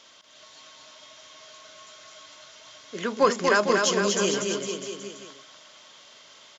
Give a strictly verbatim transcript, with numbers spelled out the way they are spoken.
Любовь в нерабочей неделе.